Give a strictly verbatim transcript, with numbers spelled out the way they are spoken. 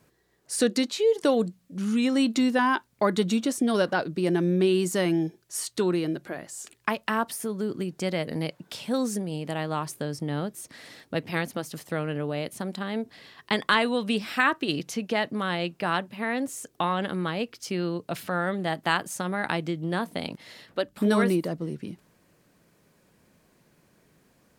So did you, though, really do that? Or did you just know that that would be an amazing story in the press? I absolutely did it. And it kills me that I lost those notes. My parents must have thrown it away at some time. And I will be happy to get my godparents on a mic to affirm that that summer I did nothing. But no need, I believe you.